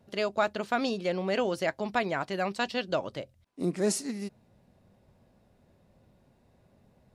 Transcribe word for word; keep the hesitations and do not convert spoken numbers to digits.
Tre o quattro famiglie numerose accompagnate da un sacerdote. In questi